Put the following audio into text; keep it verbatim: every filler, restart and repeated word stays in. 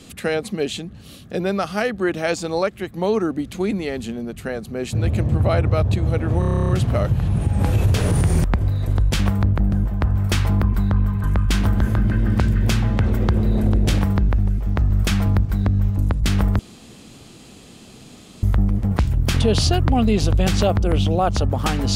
transmission, and then the hybrid has an electric motor between the engine and the transmission that can provide about two hundred horsepower. To set one of these events up, there's lots of behind the